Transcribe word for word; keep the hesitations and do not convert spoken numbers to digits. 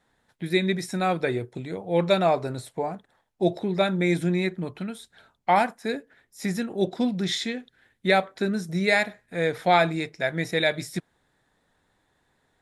düzeyinde bir sınav da yapılıyor. Oradan aldığınız puan, okuldan mezuniyet notunuz artı sizin okul dışı yaptığınız diğer e, faaliyetler. Mesela bir